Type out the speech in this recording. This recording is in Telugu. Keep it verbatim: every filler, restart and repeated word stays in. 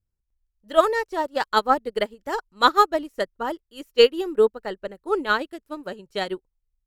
ద్రోణాచార్య అవార్డు గ్రహీత మహాబలి సత్పాల్ ఈ స్టేడియం రూపకల్పనకు నాయకత్వం వహించారు.